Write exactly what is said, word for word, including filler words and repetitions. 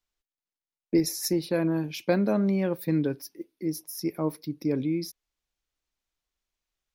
Bis sich eine Spenderniere findet, ist sie auf die Dialyse